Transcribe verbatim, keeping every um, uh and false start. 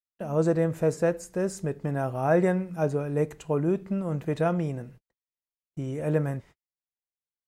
Außerdem versetzt es mit Mineralien, also Elektrolyten und Vitaminen. Die Elemente